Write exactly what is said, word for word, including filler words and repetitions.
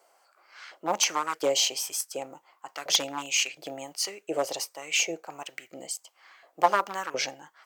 мочевыводящей системы, а также имеющих деменцию и возрастающую коморбидность. Было обнаружено,